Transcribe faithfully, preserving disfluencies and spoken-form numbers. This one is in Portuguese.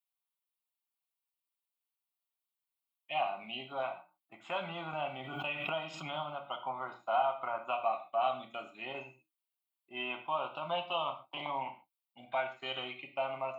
É, amigo, é, tem que ser amigo, né? Amigo tá aí pra isso mesmo, né? Pra conversar, pra desabafar muitas vezes. E, pô, eu também tô, tenho um, um parceiro aí que tá numa